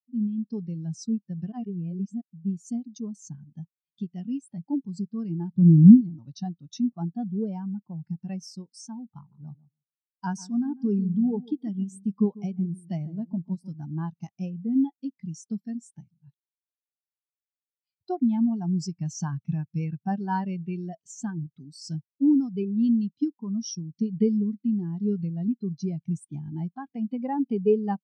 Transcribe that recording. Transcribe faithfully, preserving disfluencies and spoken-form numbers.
della suite Brary Elise di Sergio Assad, chitarrista e compositore nato nel millenovecentocinquantadue a Mococa presso Sao Paulo. Ha suonato il duo chitarristico Eden Stell, composto da Mark Eden e Christopher Stell. Torniamo alla musica sacra per parlare del Sanctus, uno degli inni più conosciuti dell'ordinario della liturgia cristiana e parte integrante della